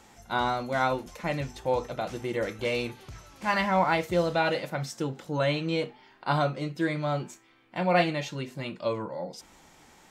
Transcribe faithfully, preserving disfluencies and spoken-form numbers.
um, where I'll kind of talk about the video again, kind of how I feel about it if I'm still playing it um, in three months, and what I initially think overall.